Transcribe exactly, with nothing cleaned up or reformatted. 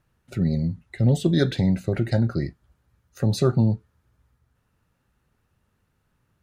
Threne can also be obtained photochemically from certain